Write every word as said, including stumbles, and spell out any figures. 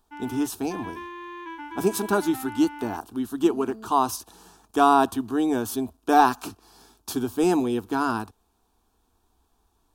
into his family. I think sometimes we forget that. We forget what it cost God to bring us in back to the family of God.